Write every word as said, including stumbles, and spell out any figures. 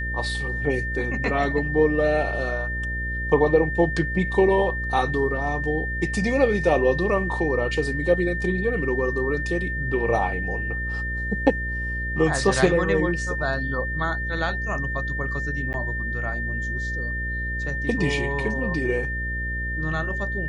Assolutamente, Dragon Ball. eh, Poi quando ero un po' più piccolo adoravo, e ti dico la verità, lo adoro ancora, cioè se mi capita in televisione me lo guardo volentieri, Doraemon. Non Eh, so se l'hai Doraemon è mai molto visto. bello, ma tra l'altro hanno fatto qualcosa di nuovo con Doraemon, giusto? Cioè, Che dici? Che vuol tipo, dire? non hanno fatto un